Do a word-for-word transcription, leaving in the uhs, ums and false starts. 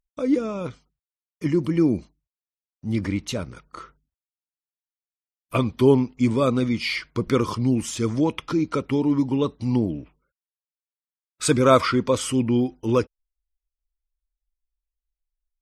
А я люблю негритянок. Антон Иванович поперхнулся водкой, которую глотнул. Собиравшие посуду лакеи